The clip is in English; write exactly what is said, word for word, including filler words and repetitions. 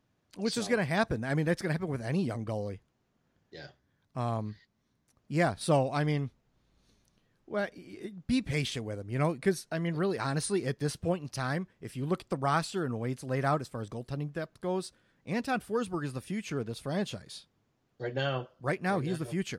Which so, is going to happen. I mean, that's going to happen with any young goalie. Yeah. Um, yeah. So, I mean, well, be patient with him, you know, because, I mean, really, honestly, at this point in time, if you look at the roster and the way it's laid out as far as goaltending depth goes, Anton Forsberg is the future of this franchise. Right now. Right now, right he's now. the future.